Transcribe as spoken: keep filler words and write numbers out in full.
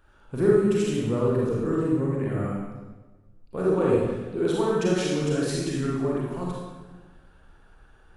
A very interesting relic of the early Norman era. By the way, there is one objection which I see to your going to quantum.